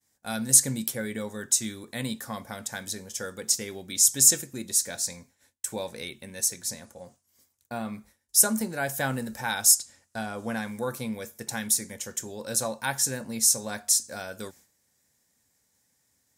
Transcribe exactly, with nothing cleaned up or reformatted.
Um, this can be carried over to any compound time signature, but today we'll be specifically discussing twelve eight in this example. Um, something that I've found in the past uh, when I'm working with the time signature tool is I'll accidentally select uh, the